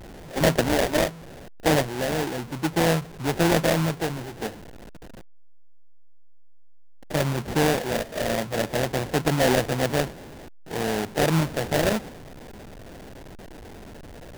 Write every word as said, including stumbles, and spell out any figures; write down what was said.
una comida, ¿no? Pero el, el típico, yo soy de acá del norte de México. Hay mucho, eh, para acá lo conozco como las famosas eh, carnes asadas.